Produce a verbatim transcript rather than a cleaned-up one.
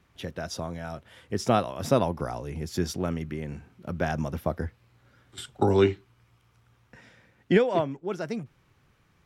check that song out. It's not it's not all growly. It's just Lemmy being a bad motherfucker. Squirrely. You know, um, what is I think